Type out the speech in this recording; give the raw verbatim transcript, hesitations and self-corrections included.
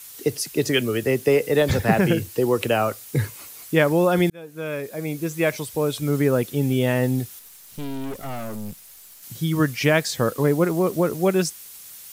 it's it's a good movie. They they it ends up happy. They work it out. Yeah, well, I mean, the, the I mean, this is the actual spoilers for the movie. Like in the end, he um he rejects her. Wait, what what what what is?